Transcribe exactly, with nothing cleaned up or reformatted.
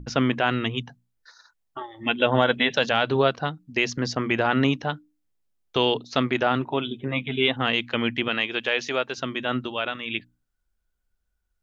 संविधान नहीं था। हाँ, मतलब हमारा देश आजाद हुआ था, देश में संविधान नहीं था, तो संविधान को लिखने के लिए हाँ एक कमेटी बनाएगी, तो जाहिर सी बात है संविधान दोबारा नहीं लिख